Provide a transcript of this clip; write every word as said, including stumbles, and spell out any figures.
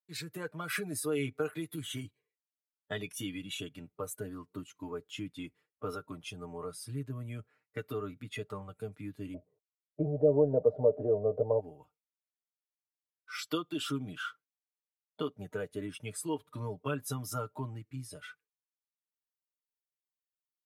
же ты от машины своей проклятущей!» Алексей Верещагин поставил точку в отчете по законченному расследованию, который печатал на компьютере, и недовольно посмотрел на домового. «Что ты шумишь?» Тот, не тратя лишних слов, ткнул пальцем за оконный пейзаж.